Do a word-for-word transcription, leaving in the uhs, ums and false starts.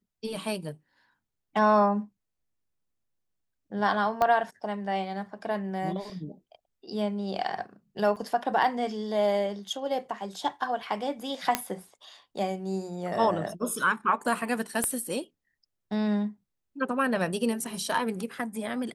اي حاجة. اه. لا انا اول مره اعرف الكلام ده، يعني انا فاكره ان، اه. يعني آه، لو كنت فاكره بقى ان ال- الشغل بتاع الشقه والحاجات دي يخسس يعني. خالص. بص، عارفه اكتر حاجه بتخسس ايه؟ امم. احنا طبعا لما بنيجي نمسح الشقه بنجيب حد يعمل